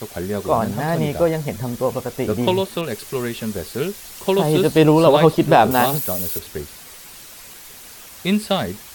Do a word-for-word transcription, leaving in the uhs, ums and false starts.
관리하고 ก่อน 있는 หน้านี้ก็ 함선이다. ยังเห็นทำตัวปกติ The ดี colossal exploration vessel ใครจะ Colossus ไปรู้หรอกว่าเขา slides คิด into แบบ the นั้น vast darkness of space. Inside